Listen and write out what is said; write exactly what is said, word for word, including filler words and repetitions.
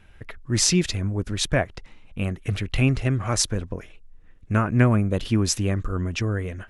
received him with respect and entertained him hospitably, not knowing that he was the Emperor Majorian.